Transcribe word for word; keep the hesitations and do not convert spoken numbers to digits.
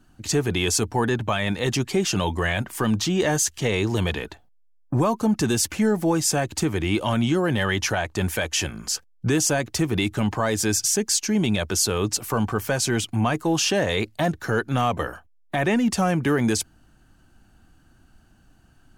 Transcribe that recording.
Activity is supported by an educational grant from G S K Limited. Welcome to this Pure Voice activity on urinary tract infections. This activity comprises six streaming episodes from Professors Michael Shea and Kurt Nauber. At any time during this